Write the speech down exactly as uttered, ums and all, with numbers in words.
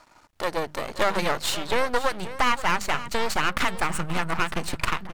对对对，就很有趣。就是如果你大家想想，就是想要看长什么样的话，可以去看。